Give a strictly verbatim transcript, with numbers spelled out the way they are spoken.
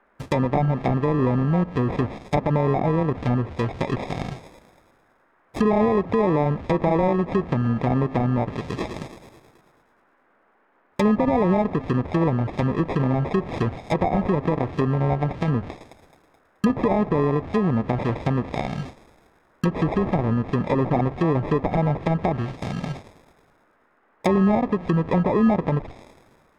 Pieni vanhempään veljeni muuttuisi, vaikka meillä ei ollutkaan yhteistä isää. Sillä ei ollut tuolloin, eikä ole ollut sittemminkään mitään merkitystä. Olin todella järkyttynyt kuulemastani yksinään siksi, että asia kerrottiin minulle vasta nyt. Miksi äiti ei ollut puhunut asiasta mitään? Miksi sisarenikin oli saanut kuulla siitä ainoastaan padiltaan? Olin järkyttynyt enkä ymmärtänyt,